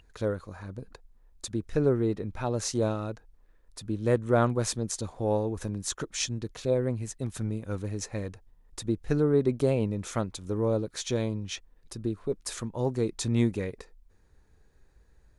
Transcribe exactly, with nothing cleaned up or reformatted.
clerical habit, to be pilloried in Palace Yard, to be led round Westminster Hall with an inscription declaring his infamy over his head, to be pilloried again in front of the Royal Exchange, to be whipped from Aldgate to Newgate.